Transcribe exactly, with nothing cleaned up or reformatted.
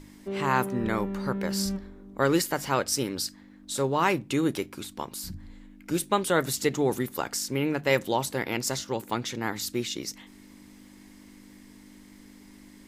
have no purpose. Or at least that's how it seems. So why do we get goosebumps? Goosebumps are a vestigial reflex, meaning that they have lost their ancestral function in our species.